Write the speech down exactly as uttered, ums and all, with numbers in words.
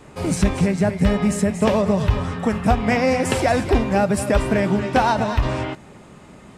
Sé que ella te dice todo. Cuéntame si alguna vez te ha preguntado